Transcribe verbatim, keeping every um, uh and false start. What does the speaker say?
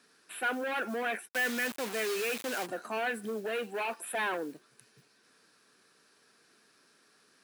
somewhat more experimental variation of the Cars' new wave rock sound.